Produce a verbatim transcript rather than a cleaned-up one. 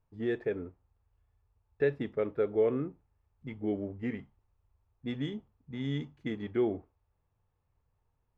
jeten tati pentagon ɗi goɓu giri ɗiɗi ɗi keedi dow